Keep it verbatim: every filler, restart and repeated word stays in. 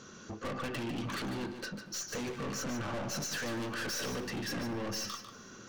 The property included stables and horse training facilities and was